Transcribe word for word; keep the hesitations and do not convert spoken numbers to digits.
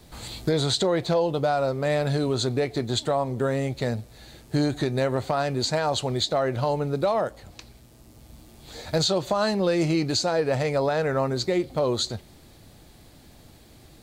There's a story told about a man who was addicted to strong drink and who could never find his house when he started home in the dark. And so finally he decided to hang a lantern on his gate post.